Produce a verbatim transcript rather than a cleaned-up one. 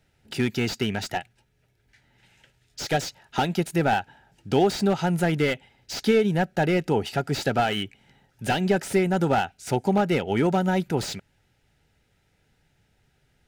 求刑していました。しかし判決では、同種の犯罪で死刑になった例と比較した場合、残虐性などはそこまで及ばないとします。